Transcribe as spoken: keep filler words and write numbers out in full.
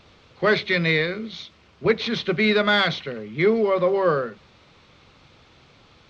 Question is, which is to be the master, you or the Word?